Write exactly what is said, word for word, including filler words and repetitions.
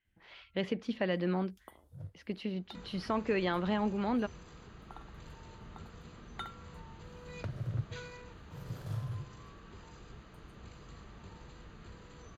réceptifs à la demande? Est-ce que tu, tu, tu sens qu'il y a un vrai engouement de leur...